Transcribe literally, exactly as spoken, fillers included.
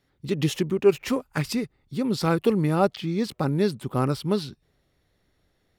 یہ ڈسٹری بیوٹر چھ اسہ یم ضایع المیعاد چیز پننس دکانس منٛز